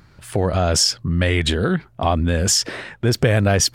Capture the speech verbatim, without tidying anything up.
for us major on this. This band I